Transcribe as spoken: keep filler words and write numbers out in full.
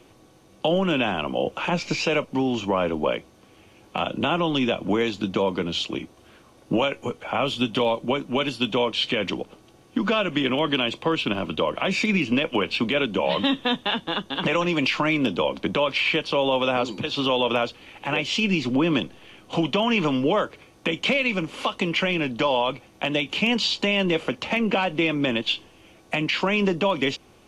own an animal has to set up rules right away. Uh, not only that, where's the dog going to sleep? What, how's the dog, what, what is the dog's schedule? You got to be an organized person to have a dog. I see these nitwits who get a dog. They don't even train the dog. The dog shits all over the house, pisses all over the house. And I see these women who don't even work. They can't even fucking train a dog, and they can't stand there for ten goddamn minutes and train the dog. They